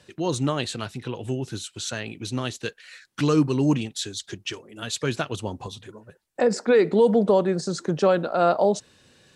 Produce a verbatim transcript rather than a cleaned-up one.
it was nice, and I think a lot of authors were saying it was nice that global audiences could join. I suppose that was one positive of it. It's great. Global audiences could join. Uh, also,